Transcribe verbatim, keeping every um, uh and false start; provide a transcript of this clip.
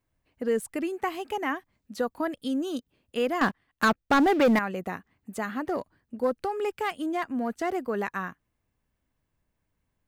ᱨᱟᱹᱥᱠᱟᱹ ᱨᱤᱧ ᱛᱟᱦᱮᱸ ᱠᱟᱱᱟ ᱡᱚᱠᱷᱚᱱ ᱤᱧᱤᱡ ᱮᱨᱟ ᱟᱯᱯᱟᱢᱮ ᱵᱮᱱᱟᱣ ᱞᱮᱫᱟ ᱡᱟᱦᱟᱸ ᱫᱚ ᱜᱚᱛᱚᱢ ᱞᱮᱠᱟ ᱤᱧᱟᱹᱜ ᱢᱚᱪᱟᱨᱮ ᱜᱚᱞᱟᱜᱼᱟ ᱾